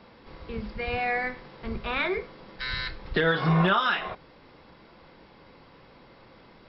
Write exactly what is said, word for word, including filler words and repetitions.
Is there an N? There's not.